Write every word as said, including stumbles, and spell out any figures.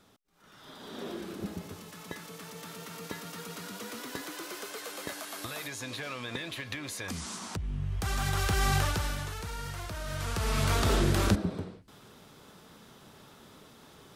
Ladies and gentlemen, introducing